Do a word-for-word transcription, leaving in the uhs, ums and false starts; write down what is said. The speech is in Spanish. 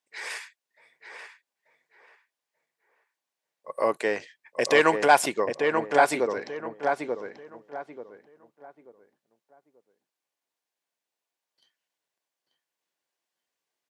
Ok. Estoy okay. en un clásico. Estoy en un clásico. Estoy en un clásico. Estoy en un clásico. Estoy en un clásico.